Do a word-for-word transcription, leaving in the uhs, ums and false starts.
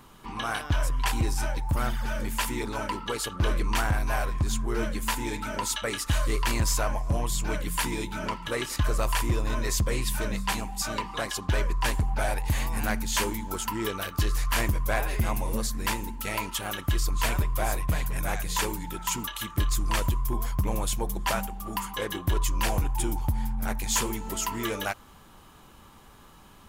Mind, some kids at the crime, me feel on your waist, I blow your mind out of this world. You feel you in space, yeah, inside my arms is where you feel you in place. Cause I feel in that space, feeling empty and blank. So baby, think about it, and I can show you what's real, not just claim about it. I'm a hustler in the game, trying to get some bank about it, and I can show you the truth, keep it two hundred proof, blowing smoke about the booth. Baby, what you wanna do? I can show you what's real, not